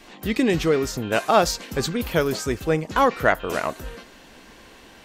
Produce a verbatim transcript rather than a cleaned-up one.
You can enjoy listening to us as we carelessly fling our crap around.